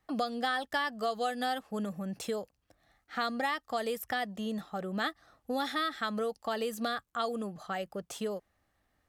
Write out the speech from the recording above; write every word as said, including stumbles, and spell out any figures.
बङ्गालका गभर्नर हुनुहुन्थ्यो। हाम्रा कलेजका दिनहरूमा उहाँ हाम्रो कलेजमा आउनुभएको थियो।